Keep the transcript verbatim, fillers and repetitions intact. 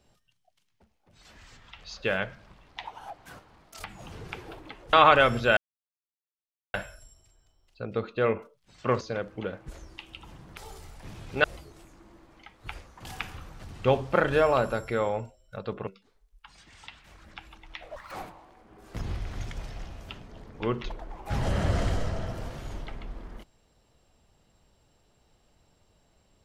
Prostě. Aha, dobře. Jsem to chtěl, prostě nepůjde. Ne. Do prdele, tak jo. Já to pro... Good.